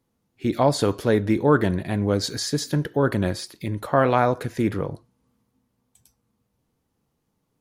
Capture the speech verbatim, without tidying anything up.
He also played the organ and was assistant organist in Carlisle Cathedral.